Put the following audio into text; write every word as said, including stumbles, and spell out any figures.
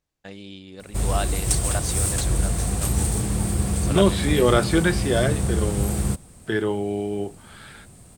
hay rituales, oraciones seguramente, ¿no? No, sí, Solamente oraciones sí hay, pero, pero